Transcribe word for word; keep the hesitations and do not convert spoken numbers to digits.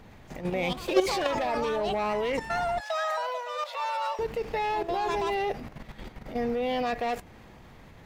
And then Keisha got me a wallet. Look at that, loving it. And then I got